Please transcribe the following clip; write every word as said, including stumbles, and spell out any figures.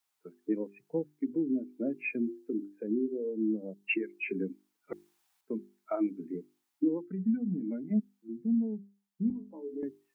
Василий был назначен санкционированным Черчиллем Англии, но в определенный момент вздумал не выполнять